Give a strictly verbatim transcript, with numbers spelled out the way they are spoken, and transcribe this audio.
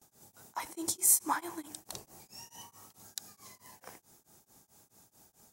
I think he's smiling.